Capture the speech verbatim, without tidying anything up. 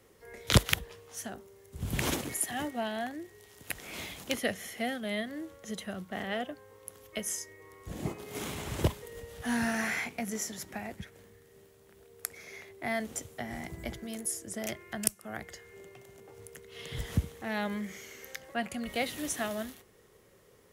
Zo, Saban itu film youtuber. It's uh, it's disrespect, and uh, it means they are not correct. Um, when communication with someone